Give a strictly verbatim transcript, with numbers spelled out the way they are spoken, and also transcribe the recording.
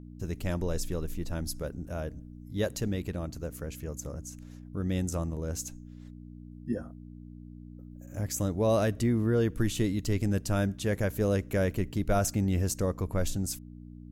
to the Campbell ice field a few times, but uh, yet to make it onto that fresh field. So it remains on the list. Yeah. Excellent. Well, I do really appreciate you taking the time, Jack. I feel like I could keep asking you historical questions